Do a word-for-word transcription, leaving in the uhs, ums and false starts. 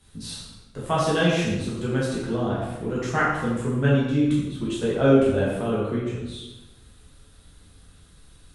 The fascinations of domestic life would attract them from many duties which they owe to their fellow creatures.